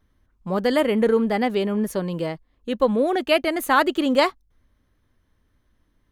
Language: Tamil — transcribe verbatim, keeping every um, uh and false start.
மொதல்ல ரெண்டு ரூம் தான வேணும்னு சொன்னீங்க, இப்போ மூணு கேட்டேன்னு சாதிக்கிறீங்க?